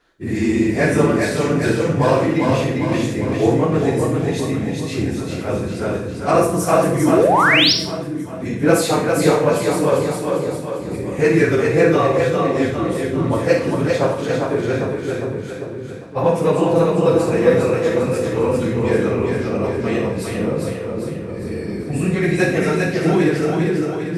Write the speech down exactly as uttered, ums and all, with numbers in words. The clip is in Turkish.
Ee, her zaman her zaman her zaman mavili mavili ormanla ormanla değiştiğimiz şeyiniz arasında sadece bir biraz şapkası yaklaşması var. Her yerde her dağ her dağ ama herkes böyle çarpışa çarpışa çarpışa ama Trabzon tarafı da mesela yerlere yaklaşık orası duyduğu yerler oluyor. Uzun göle giderken zaten çoğu yer çoğu yer